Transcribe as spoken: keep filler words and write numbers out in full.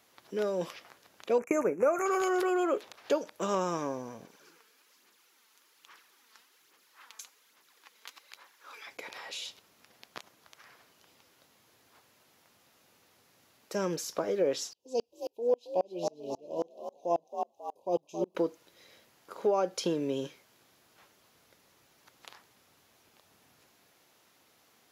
No. Don't kill me. No, no, no, no, no, no, no, no. Don't. Oh. Oh my goodness. Dumb spiders. There's like four spiders in here. They're all quad, quadruple, quad team me.